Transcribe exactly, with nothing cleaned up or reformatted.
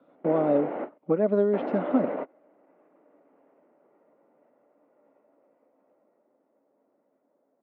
Why, whatever there is to hike.